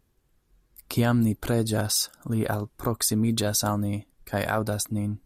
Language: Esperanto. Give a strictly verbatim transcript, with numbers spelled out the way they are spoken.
Kiam ni preĝas, li alproksimiĝas al ni, kaj aŭdas nin.